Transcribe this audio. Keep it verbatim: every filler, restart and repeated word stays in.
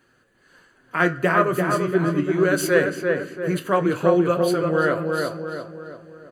I doubt if he's even in the U S A. He's probably holed up somewhere else.